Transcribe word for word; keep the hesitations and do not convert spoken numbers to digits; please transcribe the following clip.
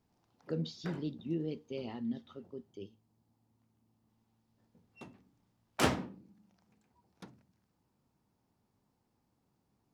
comme si les dieux étaient à notre côté.